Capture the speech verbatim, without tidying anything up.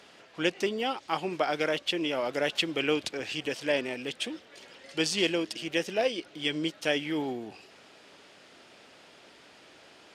ሁለተኛ አሁን በአገራችን ያው አገራችን በለውጥ ሂደት ላይ ነው ያለችው በዚህ የለውጥ ሂደት ላይ የሚታዩ